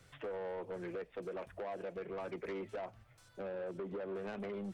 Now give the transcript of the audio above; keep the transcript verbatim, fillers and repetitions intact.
con il resto della squadra per la ripresa eh, degli allenamenti